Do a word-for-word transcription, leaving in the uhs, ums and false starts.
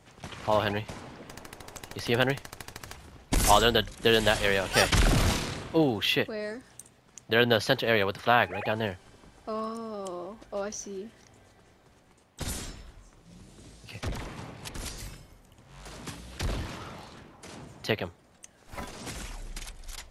Follow Henry. You see him, Henry? Oh, they're in the they're in that area. Okay. Oh shit. Where? They're in the center area with the flag, right down there. Oh, oh, I see. Okay. Take him.